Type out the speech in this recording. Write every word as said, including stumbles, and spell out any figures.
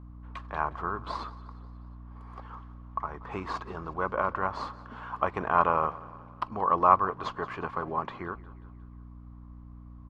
adverbs. I paste in the web address. I can add a more elaborate description if I want here.